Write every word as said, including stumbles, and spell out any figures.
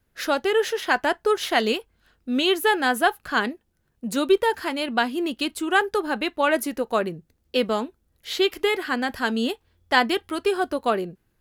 সতেরোশো সাতাত্তর সালে মির্জা নাজাফ খান জবিতা খানের বাহিনীকে চূড়ান্তভাবে পরাজিত করেন এবং শিখদের হানা থামিয়ে তাদের প্রতিহত করেন।